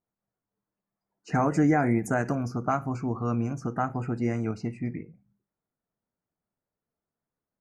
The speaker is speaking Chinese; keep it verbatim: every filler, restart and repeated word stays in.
乔治亚语在动词单复数和名词单复数间有些区别。